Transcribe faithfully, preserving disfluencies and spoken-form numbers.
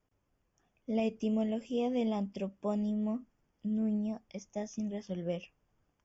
La etimología del antropónimo Nuño está sin resolver.